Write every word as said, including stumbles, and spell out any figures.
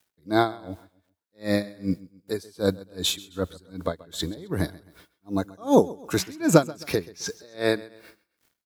now, and they said that she was represented by Christina Abraham. I'm like, oh, Christina's on this case. And